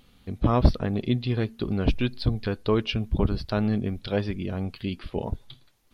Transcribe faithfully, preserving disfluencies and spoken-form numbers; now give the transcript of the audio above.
dem Papst eine indirekte Unterstützung der deutschen Protestanten im Dreißigjährigen Krieg vor.